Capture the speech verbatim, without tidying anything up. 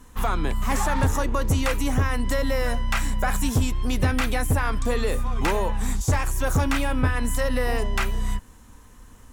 فهمه هشم بخوای با دیودی هندله وقتی هیت میدم میگن سمپله و شخص بخوای میان منزله